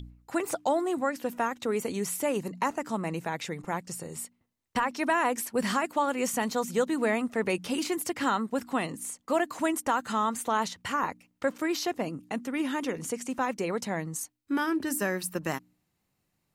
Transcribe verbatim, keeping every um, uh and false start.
Quince only works with factories that use safe and ethical manufacturing practices. Pack your bags with high-quality essentials you'll be wearing for vacations to come with Quince. Go to quince.com slash pack for free shipping and three sixty-five day returns. Mom deserves the best.